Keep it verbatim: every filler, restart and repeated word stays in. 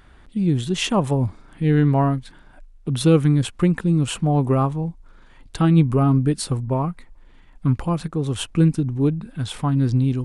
"You use the shovel," he remarked, observing a sprinkling of small gravel, tiny brown bits of bark, and particles of splintered wood as fine as needles.